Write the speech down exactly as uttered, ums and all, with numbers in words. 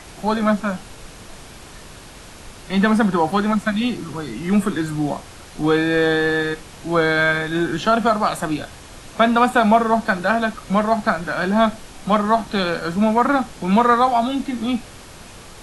فاضي مثلا، انت مثلا بتبقى فاضي مثلا ايه يوم في الاسبوع، و والشهر فيه اربع اسابيع، فانت مثلا مره رحت عند اهلك، مره رحت عند اهلها، مره رحت عزومه بره، والمره الرابعه ممكن ايه